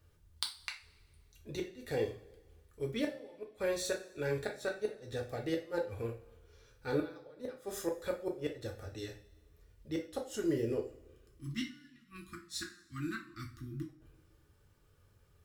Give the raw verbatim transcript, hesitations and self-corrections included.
De di kan, obi a wo kwan sɛ nankasa yɛ agyapadeɛ ma ne ho, ana ɔne afoforo ka obi agyapadeɛ. De tɔ so mmienu, obi a ne ho kwan sɛ ɔna apobo